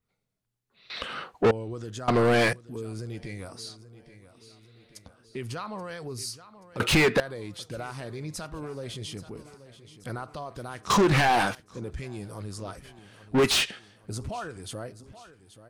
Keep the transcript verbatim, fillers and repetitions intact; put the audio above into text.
or whether Ja Morant was anything else. If Ja Morant was a kid that age that I had any type of relationship with, and I thought that I could have an opinion on his life, which is a part of this, right?